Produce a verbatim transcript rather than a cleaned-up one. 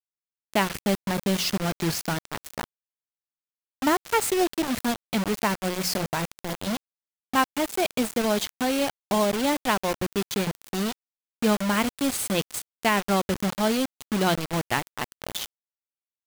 در خدمت شما دوستان هستم. مبحثی که میخوام امروز درباره صحبت کنیم مبحث ازدواج‌های عاری از روابط جنسی یا مرگ سکس در رابطه‌های طولانی مدت هستش.